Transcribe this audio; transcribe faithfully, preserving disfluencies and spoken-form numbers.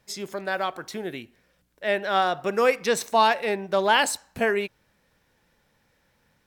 you from that opportunity. And uh, Benoit just fought in the last Paris